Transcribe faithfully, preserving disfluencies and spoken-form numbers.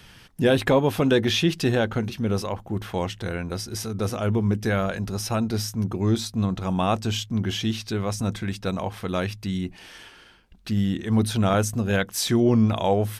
Ja, ich glaube, von der Geschichte her könnte ich mir das auch gut vorstellen. Das ist das Album mit der interessantesten, größten und dramatischsten Geschichte, was natürlich dann auch vielleicht die, die emotionalsten Reaktionen auf